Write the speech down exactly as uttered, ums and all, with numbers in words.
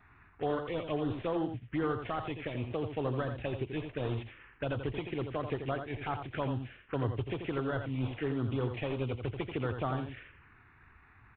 Or are we so bureaucratic and so full of red tape at this stage that a particular project like this has to come from a particular revenue stream and be okayed at a particular time?